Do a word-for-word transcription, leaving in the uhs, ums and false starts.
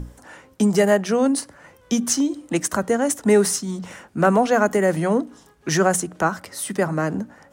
Indiana Jones, E T, l'extraterrestre, mais aussi Maman, j'ai raté l'avion, Jurassic Park, Superman,